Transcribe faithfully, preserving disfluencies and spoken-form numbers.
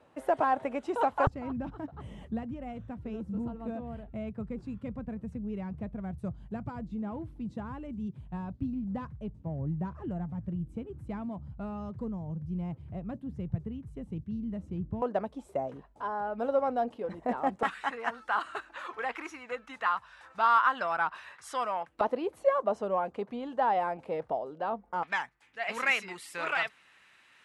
Questa parte che ci sta facendo la diretta Facebook, ecco, che, ci, che potrete seguire anche attraverso la pagina ufficiale di uh, Pilda e Polda. Allora Patrizia, iniziamo uh, con ordine, eh, ma tu sei Patrizia, sei Pilda, sei Polda, ma chi sei? Uh, me lo domando anch'io ogni tanto. In realtà una crisi di identità, ma allora sono Patrizia, ma sono anche Pilda e anche Polda. Ah. Beh, eh, un sì, rebus sì, un re-